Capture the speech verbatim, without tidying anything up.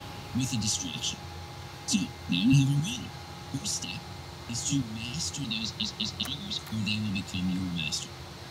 with a distraction. So now we have a run. First step is to master those as, as triggers, or they will become your master.